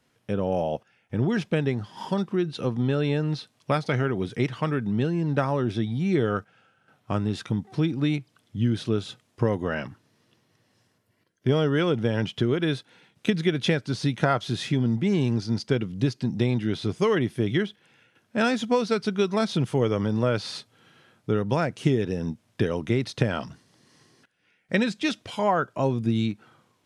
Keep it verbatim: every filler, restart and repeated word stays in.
at all. And we're spending hundreds of millions, last I heard it was eight hundred million dollars a year on this completely useless program. The only real advantage to it is kids get a chance to see cops as human beings instead of distant, dangerous authority figures, and I suppose that's a good lesson for them, unless they're a black kid in Daryl Gates Town. And it's just part of the